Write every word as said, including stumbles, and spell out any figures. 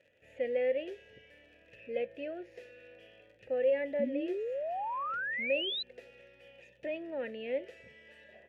celery, lettuce, coriander leaves, mint, spring onion,